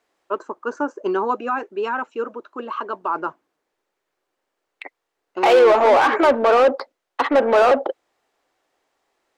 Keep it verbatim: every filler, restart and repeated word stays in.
في القصص ان هو بيعرف يربط كل حاجه ببعضها. ايوه هو احمد مراد احمد مراد